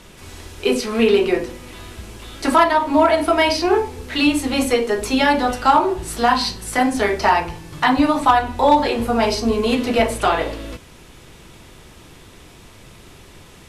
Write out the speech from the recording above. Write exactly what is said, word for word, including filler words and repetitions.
It's really good. To find out more information, please visit the ti dot com slash sensor tag and you will find all the information you need to get started.